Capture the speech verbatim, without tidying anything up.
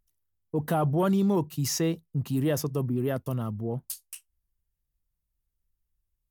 Oke abụọ n'ime oke ise nke iri asatọ bụ iri atọ na abụọ.